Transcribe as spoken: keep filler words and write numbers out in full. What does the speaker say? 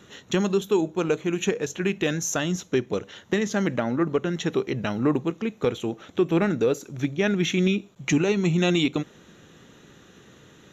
જેમાં દોસ્તો ઉપર લખેલું છે એસટીડી ટેન સાયન્સ પેપર, તેની સામે ડાઉનલોડ બટન છે તો એ ડાઉનલોડ ઉપર ક્લિક કરશો તો ધોરણ દસ વિજ્ઞાન વિષયની જુલાઈ મહિનાની એકમ